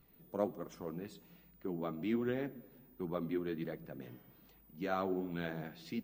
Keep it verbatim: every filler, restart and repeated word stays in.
prou persones que ho van viure, que ho van viure directament. Hi ha un sit